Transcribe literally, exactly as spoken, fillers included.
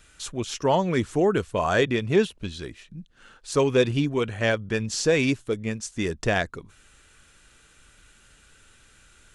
was strongly fortified in his position so that he would have been safe against the attack of